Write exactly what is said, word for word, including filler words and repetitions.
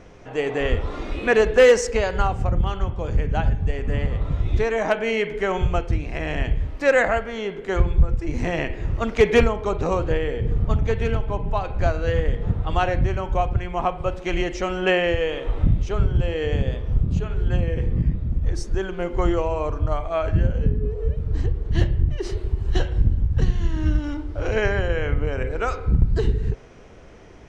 दे दे, मेरे देश के नाफरमानों को हिदायत दे दे। तेरे हबीब के उम्मती हैं, तेरे हबीब के उम्मती हैं, उनके दिलों को धो दे, उनके दिलों को पाक कर दे। हमारे दिलों को अपनी मोहब्बत के लिए चुन ले, चुन ले, चुन ले। इस दिल में कोई और ना आ जाए। ए मेरे रब।